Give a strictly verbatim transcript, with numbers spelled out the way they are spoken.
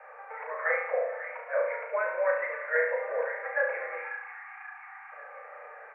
You were grateful. Okay, one more thing to be grateful for. W P.